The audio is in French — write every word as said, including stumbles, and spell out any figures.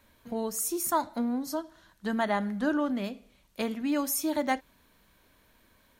Numéro six cent onze de Madame Delaunay est lui aussi rédacteur.